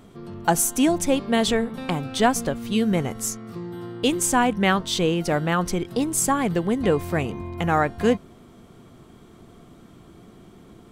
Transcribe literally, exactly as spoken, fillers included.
A steel tape measure, and just a few minutes. Inside mount shades are mounted inside the window frame and are a good